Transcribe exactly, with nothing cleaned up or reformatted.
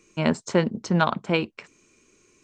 is to to not take